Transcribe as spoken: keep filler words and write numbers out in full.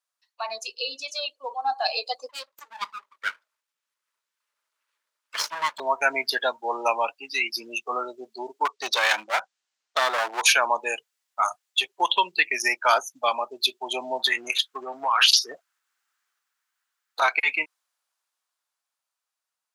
মানে যে এই যে যে প্রবণতা এটা থেকে তোমাকে আমি যেটা বললাম আর কি, যে এই জিনিসগুলো যদি দূর করতে যাই আমরা, তাহলে অবশ্যই আমাদের যে প্রথম থেকে যে কাজ বা আমাদের যে প্রজন্ম, যে নেক্সট প্রজন্ম আসছে তাকে